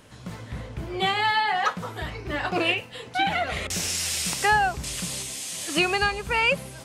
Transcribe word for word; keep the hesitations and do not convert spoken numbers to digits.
No! No. Wait. Go! Zoom in on your face.